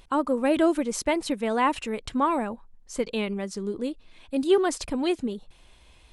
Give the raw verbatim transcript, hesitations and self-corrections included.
"I'll go right over to Spencerville after it tomorrow," said Anne resolutely, "and you must come with me."